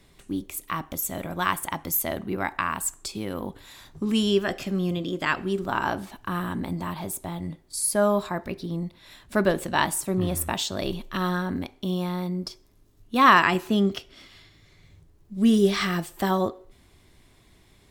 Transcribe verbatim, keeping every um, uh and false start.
week's episode or last episode, we were asked to leave a community that we love. Um, and that has been so heartbreaking for both of us, for me mm-hmm. especially. Um, and yeah, I think we have felt